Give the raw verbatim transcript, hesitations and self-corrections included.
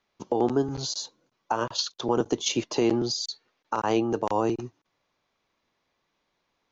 omens?’ asked one of the chieftains, eyeing the boy.